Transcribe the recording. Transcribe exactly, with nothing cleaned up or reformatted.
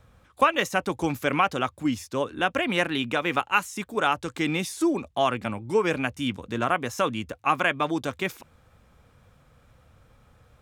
Quando è stato confermato l'acquisto, la Premier League aveva assicurato che nessun organo governativo dell'Arabia Saudita avrebbe avuto a che fare